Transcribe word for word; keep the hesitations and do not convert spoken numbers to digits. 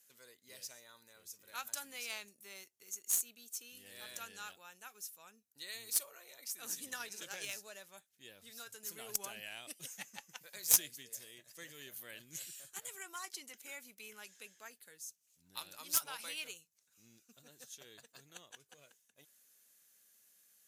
Yes, yes, I am nervous about it. I've done the um the is it C B T? Yeah, I've done yeah, that yeah. one. That was fun. Yeah, it's all right actually. Oh, no, I did that. Yeah, whatever. Yeah, you've not done the real nice one. Day out. C B T. Bring all your friends. I never imagined a pair of you being like big bikers. No. I'm, I'm You're not that biker. hairy. Mm, oh, that's true. We're not. We're quite.